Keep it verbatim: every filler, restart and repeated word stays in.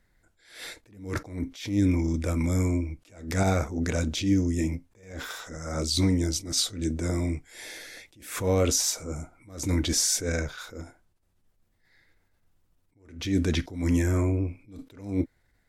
Tremor contínuo da mão que agarra o gradil e enterra as unhas na solidão, que força, mas não descerra. Mordida de comunhão no tronco